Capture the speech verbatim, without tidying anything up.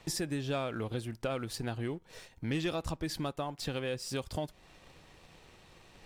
C'est déjà le résultat, le scénario, mais j'ai rattrapé ce matin, un petit réveil à six heures trente.